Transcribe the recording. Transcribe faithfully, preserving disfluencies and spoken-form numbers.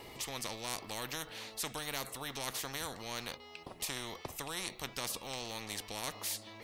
Which one's a lot larger. So bring it out three blocks from here. One, two, three. Put dust all along these blocks.